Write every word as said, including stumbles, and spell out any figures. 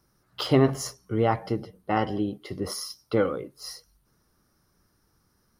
Kenneth reacted badly to the steroids.